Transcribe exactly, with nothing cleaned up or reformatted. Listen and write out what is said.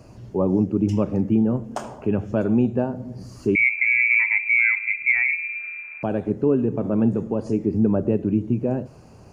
o algún turismo argentino que nos permita seguir para que todo el departamento pueda seguir creciendo en materia turística.